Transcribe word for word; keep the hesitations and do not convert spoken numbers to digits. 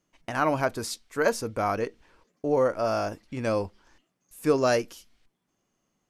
and I don't have to stress about it or uh, you know, feel like